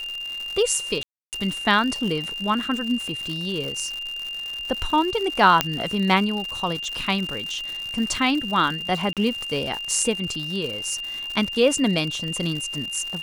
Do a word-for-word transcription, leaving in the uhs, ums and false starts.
This fish has been found to live one hundred fifty years. The pond in the garden of Emmanuel College, Cambridge, contained one that had lived there seventy years, and Gesner mentions an instance of